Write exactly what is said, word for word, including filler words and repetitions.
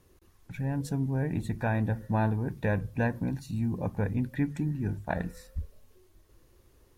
Ransomware is a kind of malware that blackmails you after encrypting your files.